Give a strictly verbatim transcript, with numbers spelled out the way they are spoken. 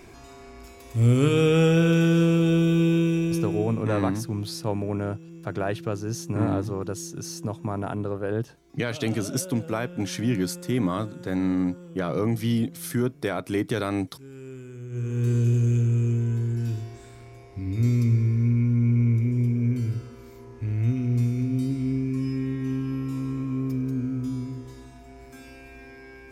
Testosteron oder mhm. Wachstumshormone vergleichbar ist. Ne? Mhm. Also das ist nochmal eine andere Welt. Ja, ich denke, es ist und bleibt ein schwieriges Thema, denn ja, irgendwie führt der Athlet ja dann